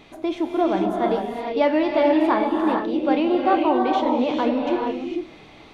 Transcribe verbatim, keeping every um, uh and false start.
ते शुक्रवारी झाले। यावेळी त्यांनी सांगितले की परिणिता फाउंडेशनने आयोजित